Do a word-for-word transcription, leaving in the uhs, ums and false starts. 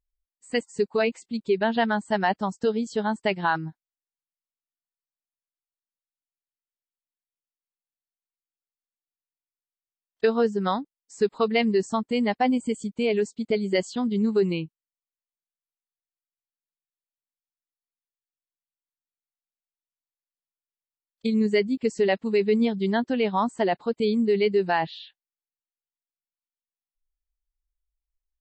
C'est ce qu'a expliqué Benjamin Samat en story sur Instagram. Heureusement, ce problème de santé n'a pas nécessité l'hospitalisation du nouveau-né. Il nous a dit que cela pouvait venir d'une intolérance à la protéine de lait de vache.